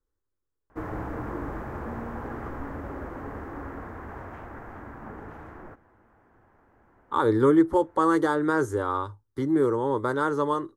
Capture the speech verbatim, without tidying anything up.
Abi Lollipop bana gelmez ya. Bilmiyorum ama ben her zaman